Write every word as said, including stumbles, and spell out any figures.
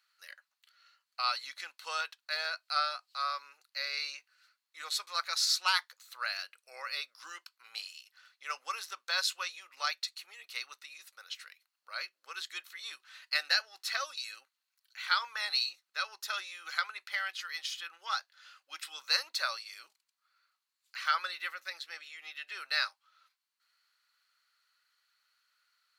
there. Uh, you can put a, a, um, a, you know, something like a Slack thread or a group me. You know, what is the best way you'd like to communicate with the youth ministry, right? What is good for you? And that will tell you how many, that will tell you how many parents are interested in what, which will then tell you how many different things maybe you need to do. Now,